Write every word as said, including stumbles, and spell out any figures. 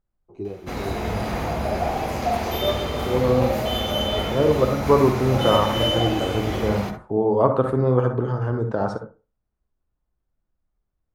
كده الجو. وغير بحب برضه الفيلم بتاع أحمد حلمي الأجنبي ده، وأكتر فيلم بحبه لأحمد حلمي بتاع عسل.